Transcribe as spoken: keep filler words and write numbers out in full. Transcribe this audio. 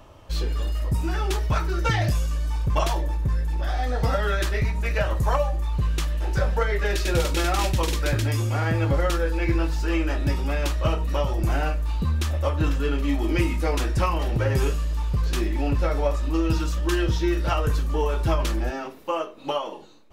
Shit, man, what the fuck is that? Bro, man, I ain't never heard of that nigga. They got a bro. Man, just break that shit up, man. I don't fuck with that nigga, man. I ain't never heard of that nigga, never seen that nigga, man. Fuck Bo, man. I thought this was an interview with me, Tony Tone, baby. Shit, you wanna talk about some little, just some real shit? Holla at your boy Tony, man. Fuck Bo.